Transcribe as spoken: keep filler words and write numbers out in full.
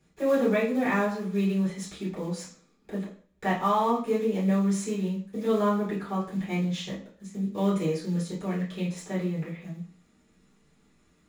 There were the regular hours of reading with his pupils, but that all giving and no receiving could no longer be called companionship, as in the old days when Mister Thornton came to study under him.